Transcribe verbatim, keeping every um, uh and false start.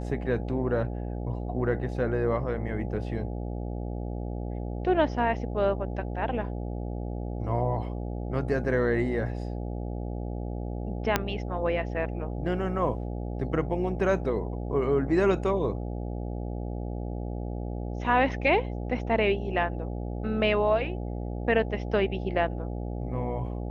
esa criatura oscura que sale debajo de mi habitación. Tú no sabes si puedo contactarla. No, no te atreverías. Ya mismo voy a hacerlo. No, no, no. Te propongo un trato. O- olvídalo todo. ¿Sabes qué? Te estaré vigilando. Me voy, pero te estoy vigilando.